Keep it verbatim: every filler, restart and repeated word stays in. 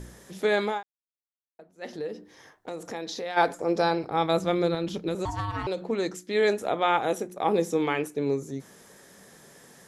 Film halt tatsächlich. Das ist kein Scherz. Und dann, aber es war mir dann schon, das ist eine coole Experience, aber es ist jetzt auch nicht so meins, die Musik.